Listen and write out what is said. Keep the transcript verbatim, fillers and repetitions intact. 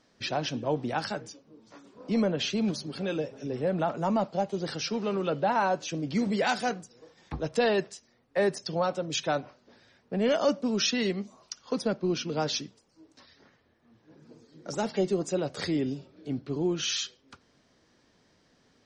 בשעה שהם באו ביחד? אם אנשים מוסמכים אליהם, למה הפרט הזה חשוב לנו לדעת שהם הגיעו ביחד לתת את תרומת המשכן? ונראה עוד פירושים, חוץ מהפירוש של רש"י. אז דווקא הייתי רוצה להתחיל עם פירוש